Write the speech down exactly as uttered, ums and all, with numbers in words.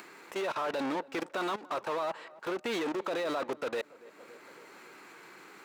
ರೀತಿಯ ಹಾಡನ್ನು ಕೀರ್ತನಂ ಅಥವಾ ಕೃತಿ ಎಂದು ಕರೆಯಲಾಗುತ್ತದೆ.